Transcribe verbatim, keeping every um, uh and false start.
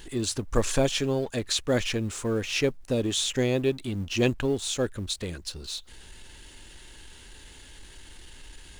is the professional expression for a ship that is stranded in gentle circumstances.